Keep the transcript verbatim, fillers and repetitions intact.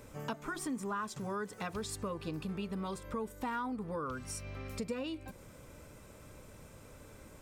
A person's last words ever spoken can be the most profound words. Today,